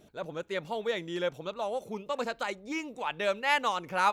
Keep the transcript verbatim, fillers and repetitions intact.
และผมจะเตรียมห้องไว้อย่างดีเลยผมรับรองว่าคุณต้องประทับใจยิ่งกว่าเดิมแน่นอนครับ